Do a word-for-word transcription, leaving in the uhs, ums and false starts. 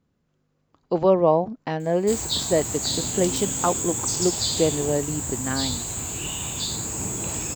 Overall, analysts said the inflation outlook looks generally benign.